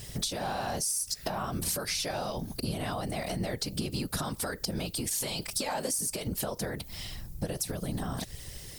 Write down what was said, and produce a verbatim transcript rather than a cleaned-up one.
just um, for show, you know, and they're, and they're to give you comfort, to make you think, yeah, this is getting filtered, but it's really not.